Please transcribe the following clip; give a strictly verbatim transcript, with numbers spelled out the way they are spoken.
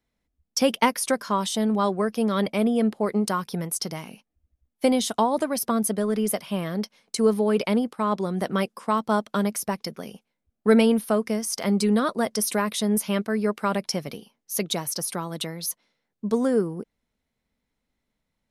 Take extra caution while working on any important documents today. Finish all the responsibilities at hand to avoid any problem that might crop up unexpectedly. Remain focused and do not let distractions hamper your productivity, suggest astrologers. Blue